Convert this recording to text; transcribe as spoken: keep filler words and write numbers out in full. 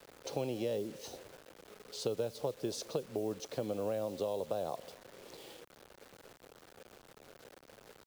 twenty-eighth. So that's what this clipboard's coming around is all about.